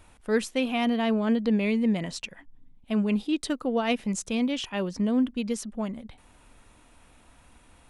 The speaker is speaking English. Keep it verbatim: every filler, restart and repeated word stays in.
First they had it I wanted to marry the minister, and when he took a wife in Standish I was known to be disappointed.